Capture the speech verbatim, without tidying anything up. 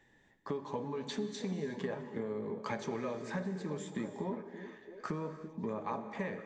그 건물 층층이 이렇게 하 어 같이 올라가서 사진 찍을 수도 있고 그 뭐 앞에